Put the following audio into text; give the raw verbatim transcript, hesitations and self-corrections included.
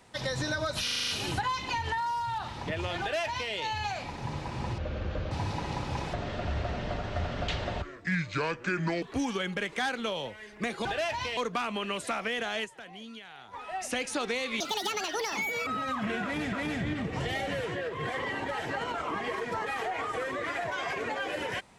¿Qué le voy? ¡Embréquenlo! ¡Que lo embreque! Y ya que no pudo embrecarlo, mejor embreque. Vámonos a ver a esta niña. Sexo débil. ¿Qué le llaman algunos?